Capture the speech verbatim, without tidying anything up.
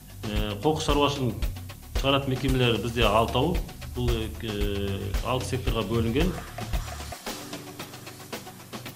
Қоқыс шаруашылығын шығаратын мекемелер бізде алтау. Бұл алты секторға бөлінген.